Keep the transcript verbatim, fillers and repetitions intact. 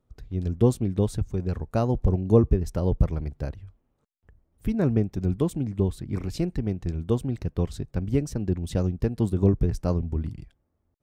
y en el dos mil doce fue derrocado por un golpe de estado parlamentario. Finalmente, en el dos mil doce y recientemente en el dos mil catorce también se han denunciado intentos de golpe de estado en Bolivia.